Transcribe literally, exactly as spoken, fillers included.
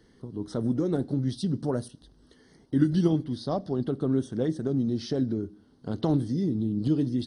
Donc ça vous donne un combustible pour la suite. Et le bilan de tout ça, pour une étoile comme le Soleil, ça donne une échelle de, un temps de vie, une, une durée de vie